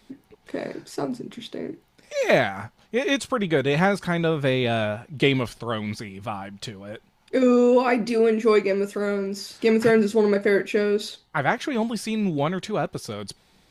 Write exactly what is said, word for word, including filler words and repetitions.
Okay, sounds interesting. Yeah, it's pretty good. It has kind of a uh, Game of Thrones-y vibe to it. Ooh, I do enjoy Game of Thrones. Game of Thrones is one of my favorite shows. I've actually only seen one or two episodes.